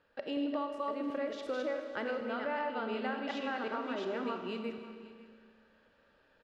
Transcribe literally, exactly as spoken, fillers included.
Inbox refresh कर आणि नव्या ईमेलाविषयी मला माहिती दे.